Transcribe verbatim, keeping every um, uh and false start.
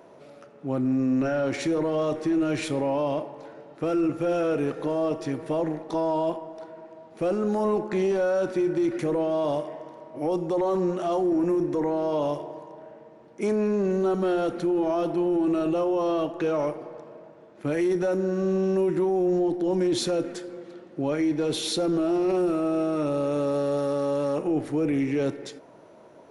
والناشرات نشرا فالفارقات فرقا فالملقيات ذكرا عذرا أو نذرا إنما توعدون لواقع فإذا النجوم طمست وإذا السماء فرجت